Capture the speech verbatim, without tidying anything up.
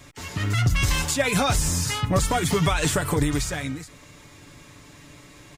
J Hus. When I spoke to him about this record, he was saying this.